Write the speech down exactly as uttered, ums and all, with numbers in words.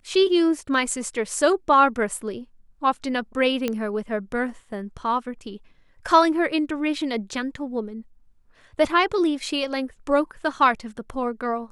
She used my sister so barbarously, often upbraiding her with her birth and poverty, calling her in derision a gentlewoman, that I believe she at length broke the heart of the poor girl,